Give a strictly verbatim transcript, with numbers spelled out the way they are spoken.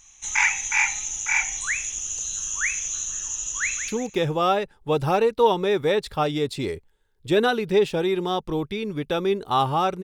શું કહેવાય વધારે તો અમે વેજ ખાઈએ છીએ જેના લીધે શરીરમાં પ્રોટીન વિટામિન આહાર